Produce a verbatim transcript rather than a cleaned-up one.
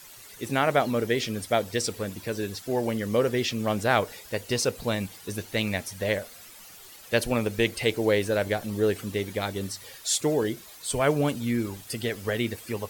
It's not about motivation, it's about discipline, because it is for when your motivation runs out, that discipline is the thing that's there. That's one of the big takeaways that I've gotten really from David Goggins' story. So I want you to get ready to feel the